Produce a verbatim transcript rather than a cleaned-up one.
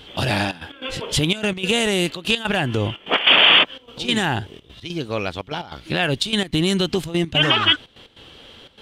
Hola. Señor Miguel, ¿con quién hablando? China. Sigue con la soplada. Claro, China teniendo tufo bien paloma.